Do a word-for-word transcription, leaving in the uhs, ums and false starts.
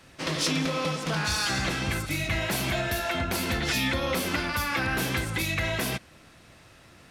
She was mine, skin and